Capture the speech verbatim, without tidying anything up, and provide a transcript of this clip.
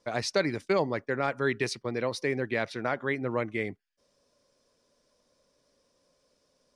I study the film. Like, they're not very disciplined. They don't stay in their gaps. They're not great in the run game.